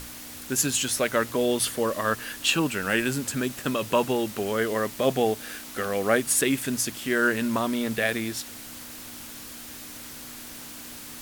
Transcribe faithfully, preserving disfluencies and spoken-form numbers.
This is just like our goals for our children, right? It isn't to make them a bubble boy or a bubble girl, right? Safe and secure in mommy and daddy's